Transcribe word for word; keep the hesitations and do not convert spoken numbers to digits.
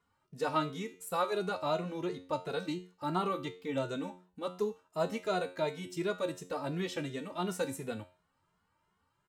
ಜಹಾಂಗೀರ್ ಸಾವಿರದ ಆರುನೂರ ಇಪ್ಪತ್ತರಲ್ಲಿ ಅನಾರೋಗ್ಯಕ್ಕೀಡಾದನು ಮತ್ತು ಅಧಿಕಾರಕ್ಕಾಗಿ ಚಿರಪರಿಚಿತ ಅನ್ವೇಷಣೆಯನ್ನು ಅನುಸರಿಸಿದನು.